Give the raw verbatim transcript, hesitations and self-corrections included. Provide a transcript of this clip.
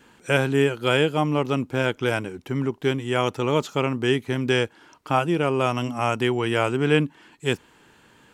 Ähli gaýy gamlardan päkläni tümlükden ýagtylyga çykaran beýik hemde Kadir Allah'nyň ady we ýaly bilen